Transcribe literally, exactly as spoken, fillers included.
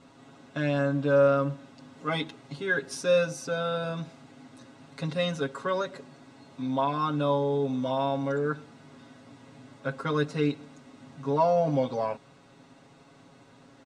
And um, right here it says um, contains acrylic monomer acrylate glomalglob.